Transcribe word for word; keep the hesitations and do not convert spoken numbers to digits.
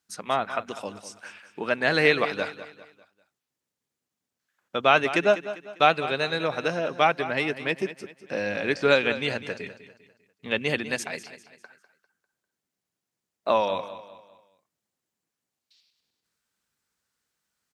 سمعها لحد خالص وغنيها لها هي لوحدها. فبعد كده بعد ما غنيها لوحدها بعد ما هي ماتت آه قالت له لا غنيها انت تاني، غنيها للناس عادي. اه